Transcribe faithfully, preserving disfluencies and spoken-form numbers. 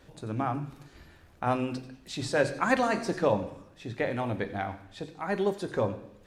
to the man, and she says, I'd like to come. She's getting on a bit now. She said, I'd love to come.